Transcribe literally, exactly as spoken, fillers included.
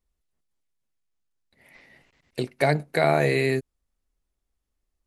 El canca es,